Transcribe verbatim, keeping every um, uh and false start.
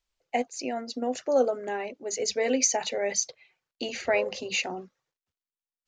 Etzion's notable alumni was Israeli satirist Ephraim Kishon.